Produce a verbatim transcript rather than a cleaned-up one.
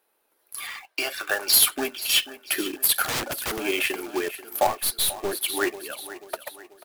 If then switched to its current affiliation with Fox Sports Radio.